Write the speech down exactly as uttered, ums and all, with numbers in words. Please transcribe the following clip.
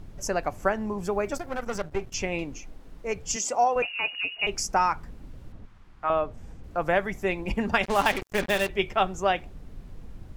say like a friend moves away, just like whenever there's a big change, it just always takes stock of of everything in my life, and then it becomes like,